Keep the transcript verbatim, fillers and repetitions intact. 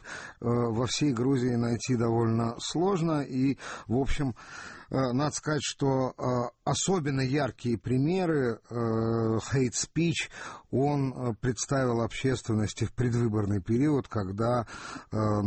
во всей Грузии найти довольно сложно. И, в общем, надо сказать, что особенно яркие примеры hate speech он представил общественности в предвыборный период, когда